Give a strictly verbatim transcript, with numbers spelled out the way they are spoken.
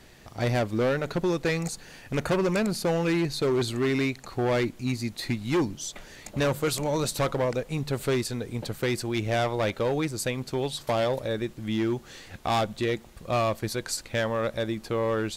I have learned a couple of things in a couple of minutes only, so it's really quite easy to use. Now, first of all, let's talk about the interface. In the interface, we have, like always, the same tools: file, edit, view, object, uh, physics, camera, editors,